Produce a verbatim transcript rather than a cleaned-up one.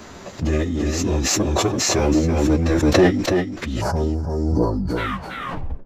There is a secret salon for behind